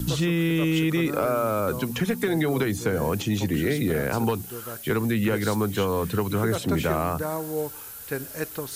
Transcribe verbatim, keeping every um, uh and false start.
진실이 아, 좀 퇴색되는 경우도 있어요. 진실이. 예, 한번 여러분들 이야기를 한번 저 들어보도록 하겠습니다.